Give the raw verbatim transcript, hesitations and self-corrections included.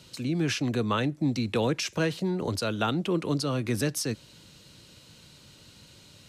muslimischen Gemeinden, die Deutsch sprechen, unser Land und unsere Gesetze